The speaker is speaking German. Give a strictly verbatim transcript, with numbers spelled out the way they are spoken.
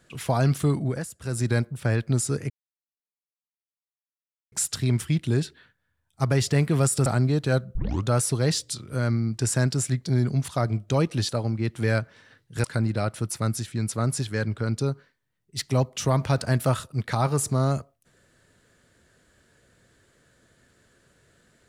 vor allem für U S-Präsidentenverhältnisse extrem friedlich. Aber ich denke, was das angeht, ja, da hast du recht, ähm, DeSantis liegt in den Umfragen deutlich, darum geht, wer Kandidat für zwanzig vierundzwanzig werden könnte. Ich glaube, Trump hat einfach ein Charisma,